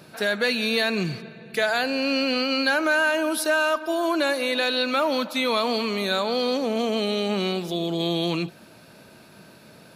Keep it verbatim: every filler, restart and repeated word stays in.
تبين كأنما يساقون إلى الموت وهم ينظرون